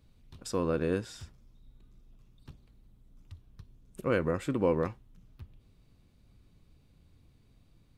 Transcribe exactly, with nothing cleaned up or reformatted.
That's all that is. Go ahead, bro. Shoot the ball, bro.